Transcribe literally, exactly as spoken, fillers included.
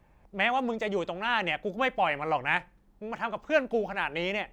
แม้ว่ามึงจะอยู่ตรงหน้าเนี่ยกูก็ไม่ปล่อยมันหรอกนะมึงมาทำกับเพื่อนกูขนาดนี้เนี่ย